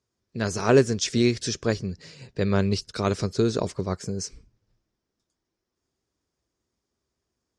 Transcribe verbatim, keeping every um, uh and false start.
Nasale sind schwierig zu sprechen, wenn man nicht gerade französisch aufgewachsen ist.